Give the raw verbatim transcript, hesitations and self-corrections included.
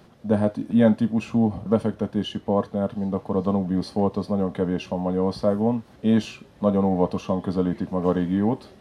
De hát ilyen típusú befektetési partner, mint akkor a Danubius volt, az nagyon kevés van Magyarországon, és nagyon óvatosan közelítik meg a régiót.